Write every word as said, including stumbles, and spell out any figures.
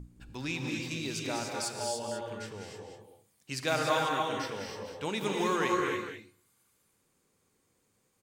Believe me, he has got this all under control. He's got it all under control. Don't even worry.